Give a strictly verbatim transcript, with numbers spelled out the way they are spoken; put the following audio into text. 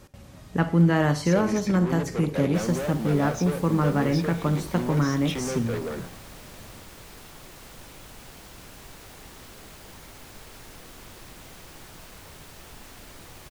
La ponderació dels esmentats criteris s'establirà conforme al barem que consta com a annex cinc.